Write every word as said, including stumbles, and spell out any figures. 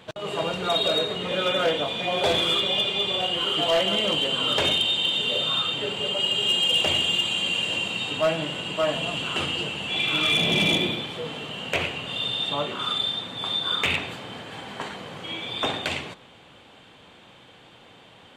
तो समझ में आता है, तो मुझे लग रहा है सिपाही नहीं हो गया, सिपाही नहीं, सिपाही है ना, सॉरी।